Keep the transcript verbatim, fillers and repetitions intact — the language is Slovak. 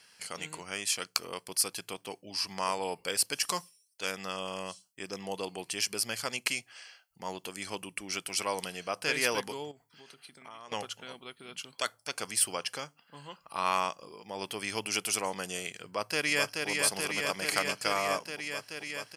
mechaniku, mm. hej, však v podstate toto už malo PSPčko, ten uh, jeden model bol tiež bez mechaniky, malo to výhodu tu, že to žralo menej batérie, lebo... Bol taký ten áno, lapačka, alebo také dačo. Tak, taká vysúvačka uh-huh. a malo to výhodu, že to žralo menej batérie, batérie, lebo samozrejme tá mechanika... Batérie, batérie, batérie,